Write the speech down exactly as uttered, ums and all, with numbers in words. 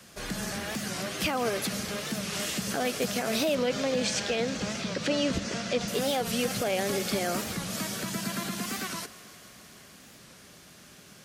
Coward. I like the coward. Hey, like my new skin? If any, if any of you play Undertale.